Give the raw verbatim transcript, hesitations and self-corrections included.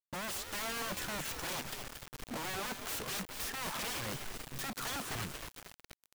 You're staring too straight. Your lips are too high, too confident.